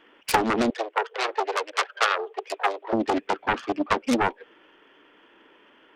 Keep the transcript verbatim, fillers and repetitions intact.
C'è un momento importante della vita scout che conclude il percorso educativo